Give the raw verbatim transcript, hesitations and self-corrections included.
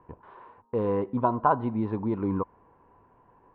Eh, I vantaggi di eseguirlo in